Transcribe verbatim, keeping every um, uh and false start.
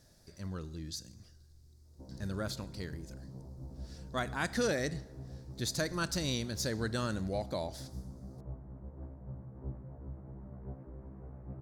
and we're losing. And the refs don't care either. Right? I could just take my team and say we're done and walk off.